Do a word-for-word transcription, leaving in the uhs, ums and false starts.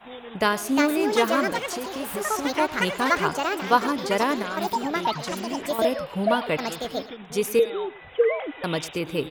दासियों ने जहाँ बच्चे के हिस्सों को फेंका था, वहाँ जरा नाम की एक जंगली औरत घूमा करती थी, जिसे समझते थे।